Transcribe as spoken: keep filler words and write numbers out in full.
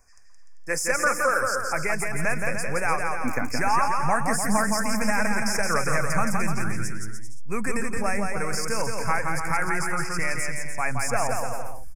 December first against Memphis without Ja, Marcus Smart, Steven Adams, et cetera. They have tons of injuries. Luka didn't play, but it was still it was Kyrie's first chance by himself